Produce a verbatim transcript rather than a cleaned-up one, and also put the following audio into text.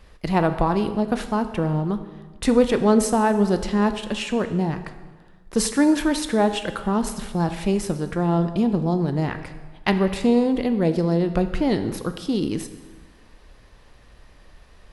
It had a body like a flat drum, to which at one side was attached a short neck. The strings were stretched across the flat face of the drum and along the neck, and were tuned and regulated by pins or keys.